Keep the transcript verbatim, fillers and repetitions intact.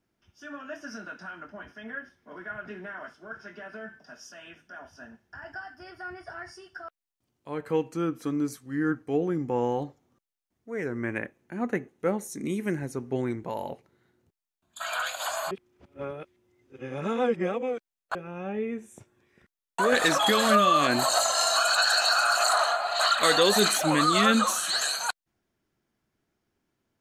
Sumo, this isn't the time to point fingers. What we gotta do now is work together to save Belson. I got dibs on his R C car. I called dibs on this weird bowling ball. Wait a minute, I don't think Belson even has a bowling ball. Uh, uh, guys? What is going on? Are those its minions?